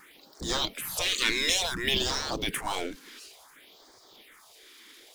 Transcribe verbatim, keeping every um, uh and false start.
Il y a mille milliards d'étoiles.